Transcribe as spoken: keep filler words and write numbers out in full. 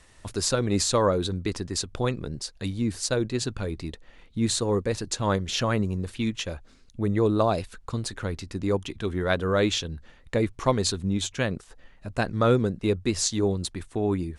After so many sorrows and bitter disappointments, a youth so dissipated, you saw a better time shining in the future, when your life, consecrated to the object of your adoration, gave promise of new strength. At that moment the abyss yawns before you.